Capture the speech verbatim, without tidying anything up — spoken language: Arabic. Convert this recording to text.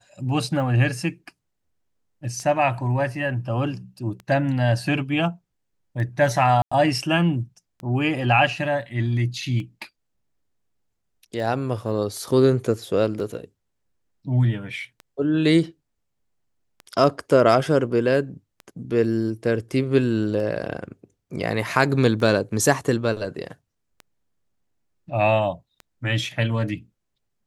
بوسنا والهرسك. السبعة كرواتيا انت قلت، والثامنة صربيا، التاسعة ايسلاند، والعشرة اللي تشيك. يا عم خلاص، خد انت السؤال ده طيب. قول يا باشا. قول لي اكتر عشر بلاد بالترتيب ال يعني حجم البلد، مساحة البلد يعني. اه ماشي، حلوة دي.